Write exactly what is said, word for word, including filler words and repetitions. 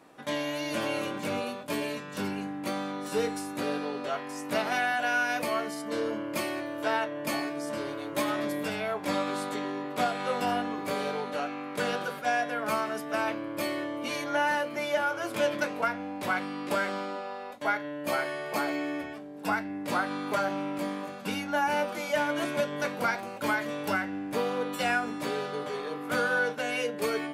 A, G, E, G. Six little ducks that I once knew. Fat ones, skinny ones, fair ones too. But the one little duck with the feather on his back, he led the others with the quack, quack, quack. Quack, quack, quack. Quack, quack, quack. He led the others with the quack, quack, quack. Go down to the river they would